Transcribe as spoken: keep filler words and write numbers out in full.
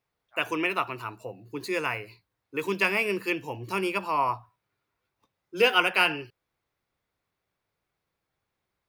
แต่คุณไม่ได้ตอบคำถามผมคุณชื่ออะไรหรือคุณจะให้เงินคืนผมเท่านี้ก็พอเลือกเอาแล้วกัน